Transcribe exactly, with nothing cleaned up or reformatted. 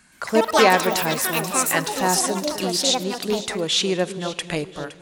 Clip the advertisements and fasten each neatly to a sheet of notepaper.